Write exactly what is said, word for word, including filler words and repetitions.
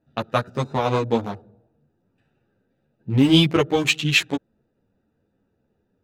a takto chválil Boha. Nyní propouští špoustu